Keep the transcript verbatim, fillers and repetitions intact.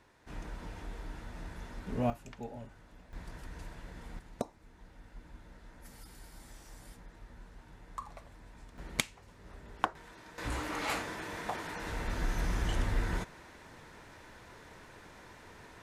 the rifle butt on.